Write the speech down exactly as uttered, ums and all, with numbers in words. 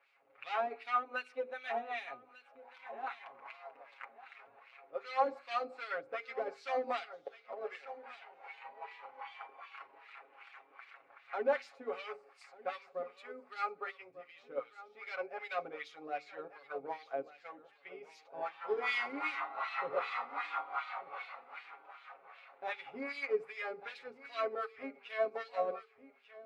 Right, come, let's give them a hand. Yeah. Those are our sponsors. Thank you guys so much. All of you. Our next two hosts come from two groundbreaking T V shows. She got an Emmy nomination last year for her role as Coach Beast on Glee. And he is the ambitious climber Pete Campbell on